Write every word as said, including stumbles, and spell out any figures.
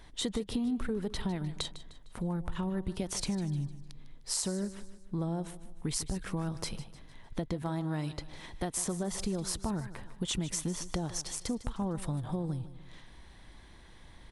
Should the king prove a tyrant, for power begets tyranny, serve, love, respect royalty, that divine right, that celestial spark which makes this dust still powerful and holy.